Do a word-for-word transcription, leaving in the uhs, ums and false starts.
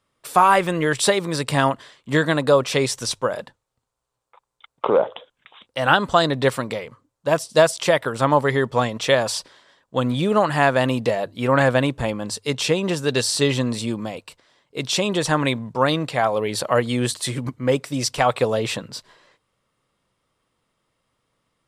five in your savings account, you're going to go chase the spread. Correct. And I'm playing a different game. That's that's checkers. I'm over here playing chess. When you don't have any debt, you don't have any payments, it changes the decisions you make. It changes how many brain calories are used to make these calculations.